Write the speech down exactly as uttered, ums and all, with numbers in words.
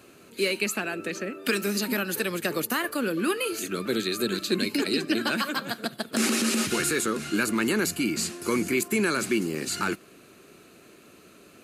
Y hay que estar antes, ¿eh? Pero entonces, ¿a qué hora nos tenemos que acostar con los lunis? No, pero si es de noche no hay calles ni nada. Pues eso, las Mañanas Kiss, con Cristina Las Viñes. Al